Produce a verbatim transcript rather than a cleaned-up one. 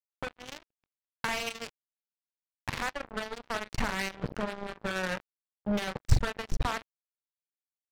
For me, I had a really hard time going over notes for this podcast.